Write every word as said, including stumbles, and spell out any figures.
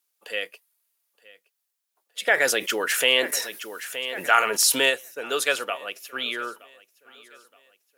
pick. But you got guys like George Fant, like George Fant, and Donovan Smith, and those guys are about like three year.